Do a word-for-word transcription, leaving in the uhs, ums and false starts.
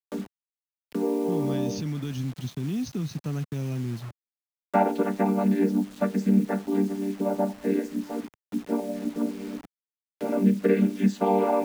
Pô, mas você mudou de nutricionista ou você tá naquela lá mesmo? Cara, eu tô naquela lá mesmo, só que tem muita coisa ali que eu adaptei, assim, sabe? Então, eu não me prendo só